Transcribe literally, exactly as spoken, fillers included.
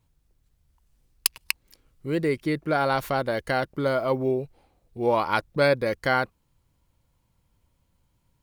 wuiɖekɛ kple alafa ɖeka kple ewo wɔ akpe ɖeka